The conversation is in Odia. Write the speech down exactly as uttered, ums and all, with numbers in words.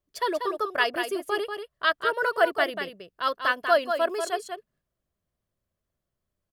ଇଚ୍ଛା ଲୋକଙ୍କ ପ୍ରାଇଭେସି ଉପରେ ଆକ୍ରମଣ କରିପାରିବେ ଆଉ ତାଙ୍କ ଇନଫର୍ମେସନ୍